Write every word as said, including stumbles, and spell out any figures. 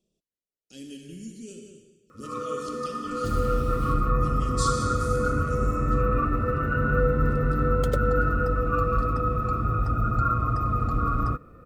Eine Lüge wird auch dann nicht, wenn man